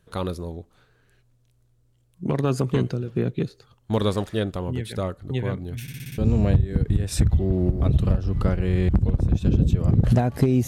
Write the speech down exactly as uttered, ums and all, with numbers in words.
Kane znowu. Morda zamknięta lepiej jak jest. Morda zamknięta ma nie być, wiem, tak, dokładnie. Nu mai iese cu anturażul care folosește așa ceva. Dacă îi